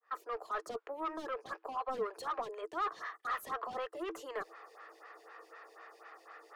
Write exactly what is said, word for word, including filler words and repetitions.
आफ्नो खर्च पूर्ण रूपमा कभर हुन्छ भन्ने त आशा गरेकै थिइन।